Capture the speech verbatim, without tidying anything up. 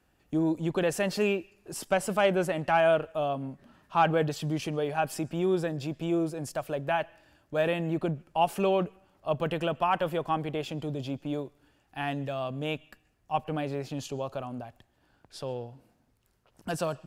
You, you could essentially specify this entire um, hardware distribution where you have C P Us and G P Us and stuff like that, wherein you could offload a particular part of your computation to the G P U and uh, make optimizations to work around that. So that's our